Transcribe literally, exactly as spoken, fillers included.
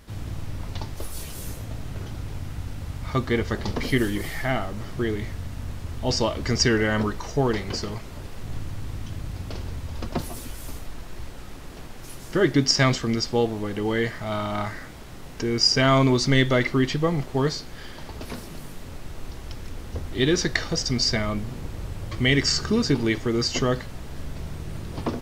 how good of a computer you have, really. Also, consider that I'm recording, so very good sounds from this Volvo, by the way. Uh, the sound was made by Koriichi Bum, of course. It is a custom sound made exclusively for this truck.